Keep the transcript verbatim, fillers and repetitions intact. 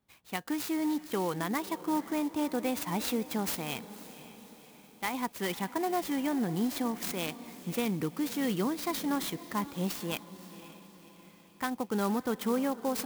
ひゃくじゅうにちょうななひゃくおくえん程度で最終調整。ダイハツひゃくななじゅうよんの認証不正、全ろくじゅうよんしゃしゅの出荷停止へ。韓国の元徴用工